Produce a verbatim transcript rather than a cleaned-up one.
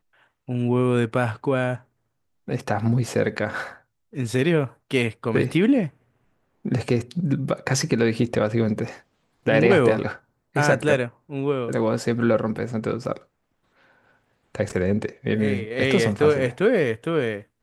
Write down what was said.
Un huevo de Pascua. Estás muy cerca. ¿En serio? ¿Qué es Sí. comestible? Es que ba- casi que lo dijiste, básicamente. Le Un agregaste huevo. algo. Ah, Exacto. claro, un huevo. Pero vos siempre lo rompes antes de usarlo. Está excelente. Bien, bien. Ey, ey, Estos son estuve, fáciles. estuve, estuve.